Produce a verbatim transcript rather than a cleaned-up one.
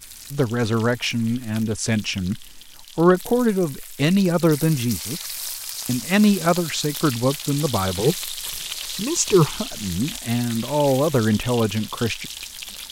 the resurrection and ascension, or recorded of any other than Jesus in any other sacred book than the Bible, Mister Hutton and all other intelligent Christians